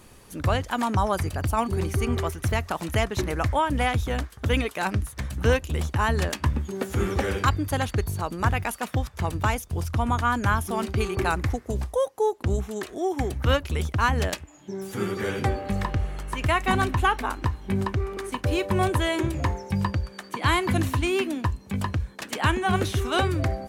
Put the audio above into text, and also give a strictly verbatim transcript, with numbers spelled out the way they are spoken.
Ein Goldammer, Mauersegler, Zaunkönig, Singdrossel, Zwergtauchen, Säbelschnäbler, Ohrenlerche, Ringelgans, wirklich alle. Vögel. Appenzeller Spitztauben, Madagaskar Fruchttauben, Weißbrust, Kormoran, Nashorn, Pelikan, Kuckuck, Kuckuck, Uhu, Uhu, wirklich alle. Vögel. Sie gackern und plappern, sie piepen und singen. Die einen können fliegen, die anderen schwimmen.